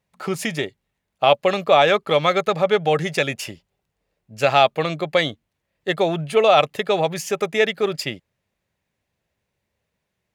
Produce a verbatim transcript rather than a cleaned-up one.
ଖୁସି ଯେ ଆପଣଙ୍କ ଆୟ କ୍ରମାଗତ ଭାବେ ବଢ଼ିଚାଲିଛି, ଯାହା ଆପଣଙ୍କ ପାଇଁ ଏକ ଉଜ୍ଜ୍ୱଳ ଆର୍ଥିକ ଭବିଷ୍ୟତ ତିଆରି କରୁଛି।